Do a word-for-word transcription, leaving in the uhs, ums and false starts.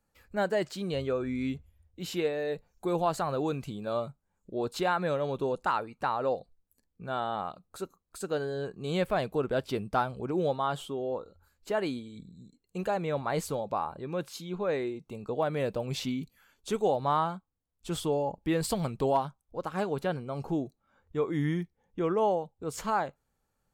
那在今年由于一些规划上的问题呢，我家没有那么多大鱼大肉，那这这个呢年夜饭也过得比较简单，我就问我妈说家里应该没有买什么吧，有没有机会点个外面的东西？结果我妈就说别人送很多啊，我打开我家冷冻库有鱼有肉有菜，